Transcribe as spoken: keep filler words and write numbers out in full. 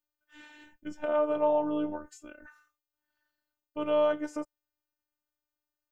is how that all really works there. But uh, I guess that's